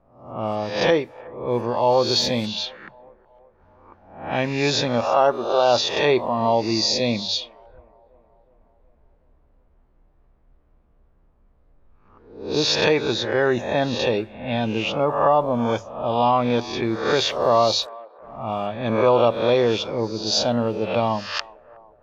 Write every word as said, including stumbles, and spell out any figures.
uh, tape over all of the seams. I'm using a fiberglass tape on all these seams. This tape is very thin tape, and there's no problem with allowing it to crisscross uh, and build up layers over the center of the dome.